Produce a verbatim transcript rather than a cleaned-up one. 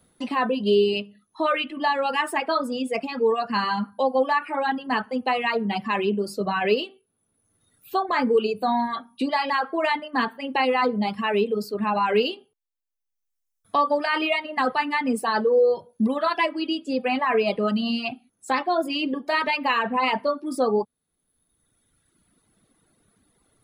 Cabrigi, Horitula Roga Psychosis, a Kangoroka, Ogola Karani, think by Rai Naikari, Lusobari. Fong my Guliton, July La Kurani, think by Rai Naikari, Lusurhavari. Ogola Lirani Naupanga Nisalu, Bruno Daiwidi Jibren Lariatoni, Psychosis, Luta Danga, Priaton Pusogo.